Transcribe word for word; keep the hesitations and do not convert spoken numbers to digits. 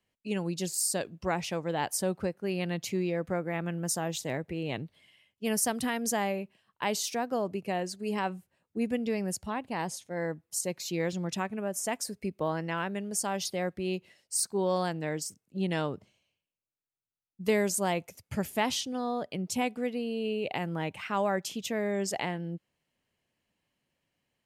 you know, we just so brush over that so quickly in a two-year program in massage therapy. And, you know, sometimes I, I struggle because we have, we've been doing this podcast for six years and we're talking about sex with people. And now I'm in massage therapy school and there's, you know, there's like professional integrity and like how our teachers and